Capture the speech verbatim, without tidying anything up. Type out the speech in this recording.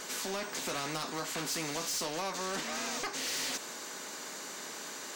flick that I'm not referencing whatsoever.